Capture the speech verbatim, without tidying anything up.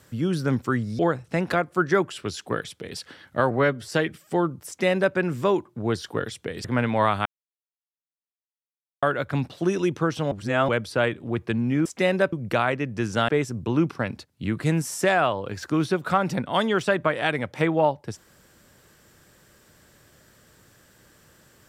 Use them for years. Or Thank God for Jokes was Squarespace. Our website for Stand Up and Vote was Squarespace. Recommended more. Start a completely personal website with the new stand-up guided design space blueprint. You can sell exclusive content on your site by adding a paywall to